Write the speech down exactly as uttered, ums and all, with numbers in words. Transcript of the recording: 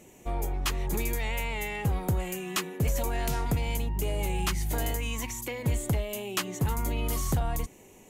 We ran away, they said well how many days for these extended stays. I mean it's hard to